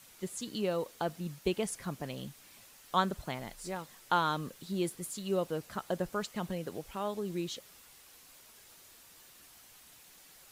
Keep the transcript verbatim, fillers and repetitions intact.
the C E O of the biggest company on the planet. Yeah. Um, he is the C E O of the, co- of the first company that will probably reach